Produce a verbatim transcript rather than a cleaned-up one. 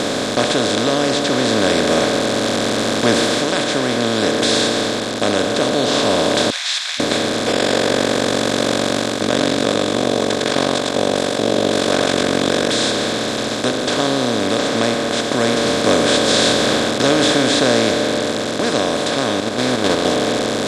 utters lies to his neighbour, with flattering lips and a double heart speak. May the Lord cast off all flattering lips, the tongue that makes great boasts, those who say, with our tongue we will.